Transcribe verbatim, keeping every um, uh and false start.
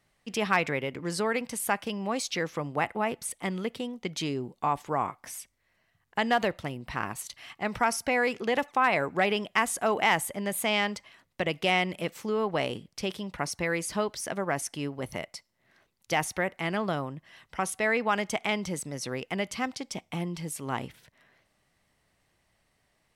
dehydrated, resorting to sucking moisture from wet wipes and licking the dew off rocks. Another plane passed, and Prosperi lit a fire, writing S O S in the sand, but again it flew away, taking Prosperi's hopes of a rescue with it. Desperate and alone, Prosperi wanted to end his misery and attempted to end his life.